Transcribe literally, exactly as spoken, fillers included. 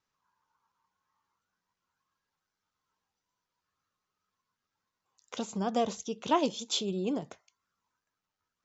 краснодарский край вечеринок